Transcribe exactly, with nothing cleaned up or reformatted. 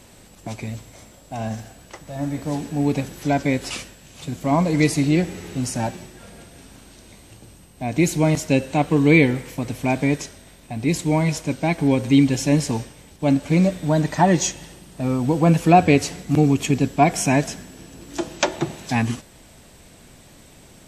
Okay, and then we go move the flap it to the front. You will see here inside. Uh, this one is the double rear for the flap it, and this one is the backward limit sensor. When the clean, when the carriage, uh, when the flap it move to the back side, and